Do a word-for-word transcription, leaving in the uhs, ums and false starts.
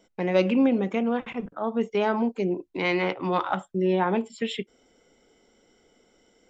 انا بجيب من مكان واحد اه، بس هي ممكن يعني، ما اصلي عملت سيرش